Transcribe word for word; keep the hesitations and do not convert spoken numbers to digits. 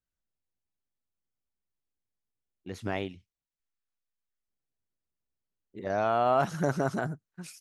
الاسماعيلي. يا